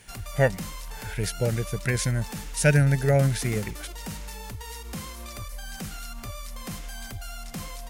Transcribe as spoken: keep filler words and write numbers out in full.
"Hum," responded the prisoner, suddenly growing serious.